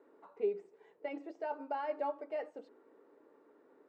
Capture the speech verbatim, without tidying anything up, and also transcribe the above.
Peeps, thanks for stopping by. Don't forget subscribe.